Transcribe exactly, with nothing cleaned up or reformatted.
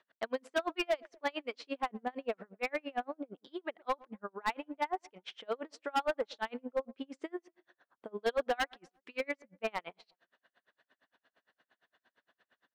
And when Sylvia explained that she had money of her very own and even opened her writing desk and showed Estralla the shining gold pieces, the little darkie's fears vanished.